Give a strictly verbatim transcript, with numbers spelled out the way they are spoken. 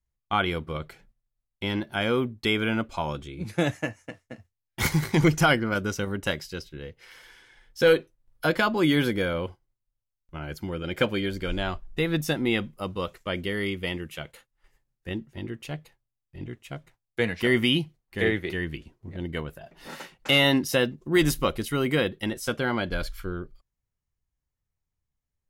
audiobook, and I owe David an apology. We talked about this over text yesterday. So a couple years ago, well, it's more than a couple years ago now, David sent me a, a book by Gary Vaynerchuk. Van, Vaynerchuk? Vaynerchuk? Vaynerchuk. Gary V? Gary, Gary V. Gary V. We're yeah. going to go with that. And said, read this book. It's really good. And it sat there on my desk for